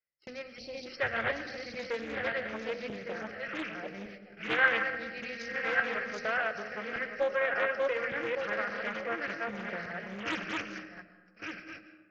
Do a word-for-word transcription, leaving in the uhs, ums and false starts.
주님이신 십자가는 주시게 인간의 방법입니다. 내가 이들이 주는 것보다 율법을 알고 배우는 바람과 같습니다.